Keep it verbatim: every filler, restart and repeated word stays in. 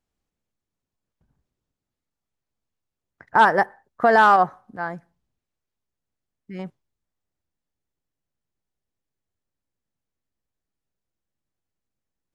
Ah, la- con la O, dai. Sì.